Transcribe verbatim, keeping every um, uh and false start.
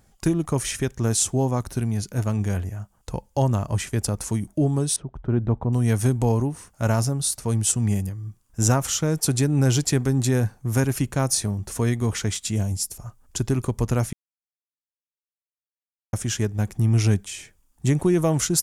tylko w świetle słowa, którym jest Ewangelia. To ona oświeca Twój umysł, który dokonuje wyborów razem z Twoim sumieniem. Zawsze codzienne życie będzie weryfikacją Twojego chrześcijaństwa. Czy tylko potrafisz jednak nim żyć? Dziękuję Wam wszystkim